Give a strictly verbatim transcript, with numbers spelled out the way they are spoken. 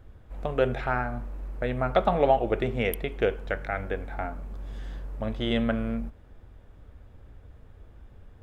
ต้องเดินทางไปมาก็ต้องระวังอุบัติเหตุที่เกิดจากการเดินทางบางทีมัน